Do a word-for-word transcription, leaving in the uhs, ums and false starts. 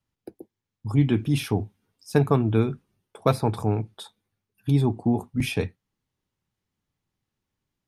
Rue de Pichot, cinquante-deux, trois cent trente Rizaucourt-Buchet